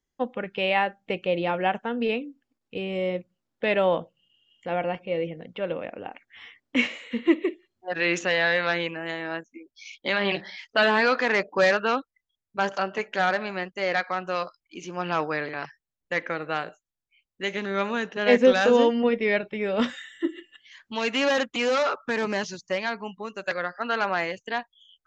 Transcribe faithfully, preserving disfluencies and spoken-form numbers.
porque ella te quería hablar también, eh, pero la verdad es que yo dije, no, yo le voy a hablar. Me risa, ya me imagino, ya me imagino. Me imagino. ¿Sabes algo que recuerdo bastante claro en mi mente era cuando hicimos la huelga? ¿Te acordás? De que no íbamos a entrar a Eso clase. estuvo muy divertido. Muy divertido, pero me asusté en algún punto. ¿Te acuerdas cuando la maestra